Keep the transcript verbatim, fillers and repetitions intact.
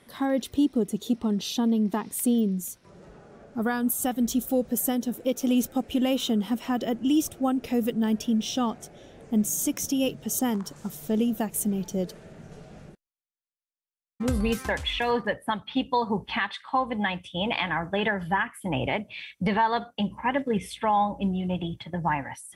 encourage people to keep on shunning vaccines. Around seventy-four percent of Italy's population have had at least one COVID nineteen shot, and sixty-eight percent are fully vaccinated. New research shows that some people who catch COVID nineteen and are later vaccinated develop incredibly strong immunity to the virus.